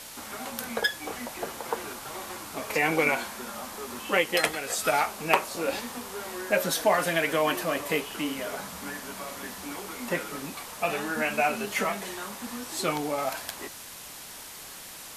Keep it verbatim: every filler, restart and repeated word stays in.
Okay, I'm gonna right there. I'm gonna stop, and that's uh, that's as far as I'm gonna go until I take the uh, take the other rear end out of the truck. So. Uh,